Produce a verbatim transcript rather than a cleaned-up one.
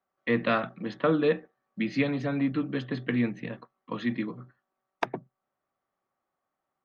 Eta, bestalde, bizian izan ditut beste esperientziak, positiboak.